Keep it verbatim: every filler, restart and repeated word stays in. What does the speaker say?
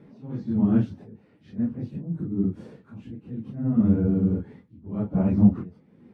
Excusez-moi, j'ai l'impression que quand je fais quelqu'un, euh, il pourra par exemple